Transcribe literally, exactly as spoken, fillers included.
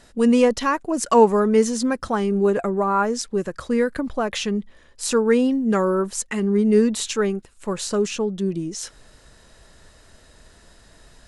When the attack was over, Missus McLean would arise with a clear complexion, serene nerves, and renewed strength for social duties.